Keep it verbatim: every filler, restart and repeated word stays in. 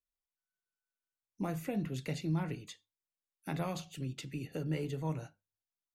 My friend was getting married, and asked me to be her maid of honor.